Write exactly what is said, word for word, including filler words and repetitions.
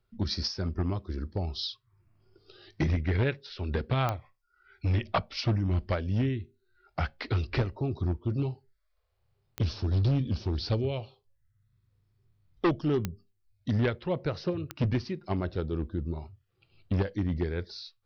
aussi simplement que je le pense. Éric Guérette, son départ, n'est absolument pas lié à un quelconque recrutement. Il faut le dire, il faut le savoir. Au club, il y a trois personnes qui décident en matière de recrutement. Il y a Éric Guérette,